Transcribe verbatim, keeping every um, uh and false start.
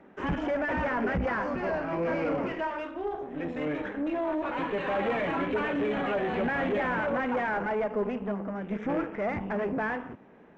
C'est Maria, Maria. C'est dans le bourg. C'était païen, c'était une tradition païenne. Maria, Maria, Maria Covid, donc du fourc, hein, avec base.